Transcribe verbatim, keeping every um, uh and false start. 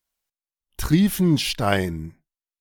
Triefenstein